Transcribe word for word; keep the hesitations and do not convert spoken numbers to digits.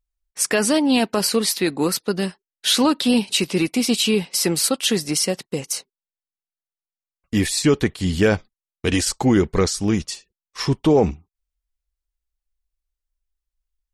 Сказание о посольстве Господа, Шлоки четыре тысячи семьсот шестьдесят пять. И все-таки я, рискуя прослыть, шутом,